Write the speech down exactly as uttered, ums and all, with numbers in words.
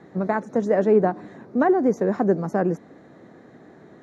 ما بيعطي تجزئة جيدة، ما الذي سيحدد مسار